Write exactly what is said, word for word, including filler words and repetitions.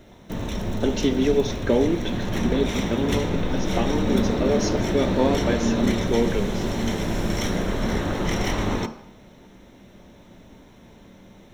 Antivirus Gold may be downloaded as bundled with other software or by some Trojans.